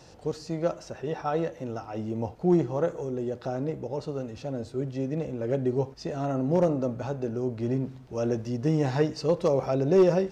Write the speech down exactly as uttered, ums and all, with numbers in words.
kursiga saxiixaya in la cayimo kuwii hore oo la yaqaanay boqol soddon iyo shan aan soo jeedinay in laga dhigo si aanan muran dambe hadda loo gelin waa la diidan yahay sababtoo ah waxa la leeyahay